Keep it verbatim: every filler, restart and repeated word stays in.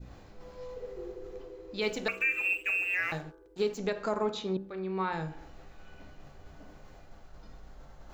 Я тебя... Я тебя, короче, не понимаю.